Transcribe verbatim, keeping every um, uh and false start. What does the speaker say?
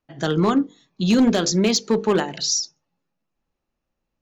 del món i un dels més populars.